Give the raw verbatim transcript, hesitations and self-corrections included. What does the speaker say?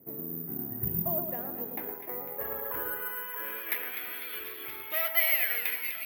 Oh, damn.